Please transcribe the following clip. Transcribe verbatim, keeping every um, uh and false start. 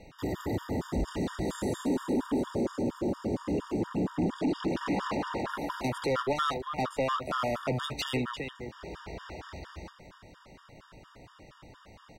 After a while, I thought uh, addiction came.